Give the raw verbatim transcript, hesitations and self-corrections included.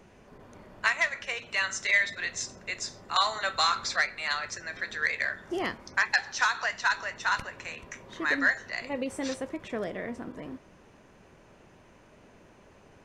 I have a cake downstairs, but it's it's all in a box right now. It's in the refrigerator. Yeah. I have chocolate, chocolate, chocolate cake for my birthday. Maybe send us a picture later or something.